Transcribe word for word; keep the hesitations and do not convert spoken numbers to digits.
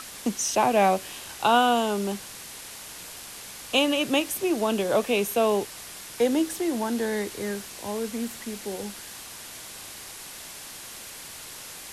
Shout out. Um, and it makes me wonder, okay, so it makes me wonder if all of these people